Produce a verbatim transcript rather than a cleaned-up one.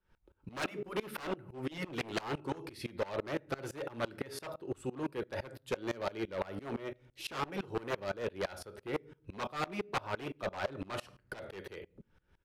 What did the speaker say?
منی پوری فن ہویین لنگلانگ کو کسی دور میں طرز عمل کے سخت اصولوں کے تحت چلنے والی لڑائیوں میں شامل ہونے والے ریاست کے مقامی پہاڑی قبائل مشق کرتے تھے۔